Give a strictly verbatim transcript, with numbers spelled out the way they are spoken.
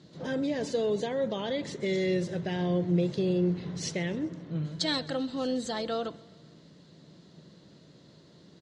Um, yeah, so Zyrobotics is about making STEM. Mm-hmm.